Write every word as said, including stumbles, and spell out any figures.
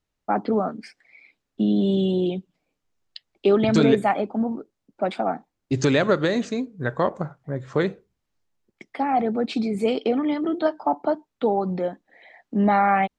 quatro anos. E eu E tu, lembro le- exato, é como, pode falar. e tu lembra bem, sim, da Copa? Como é que foi? Cara, eu vou te dizer, eu não lembro da Copa toda,